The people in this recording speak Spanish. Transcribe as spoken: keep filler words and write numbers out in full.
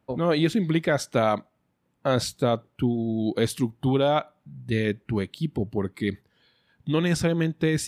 No, y eso implica hasta, hasta tu estructura de tu equipo, porque no necesariamente es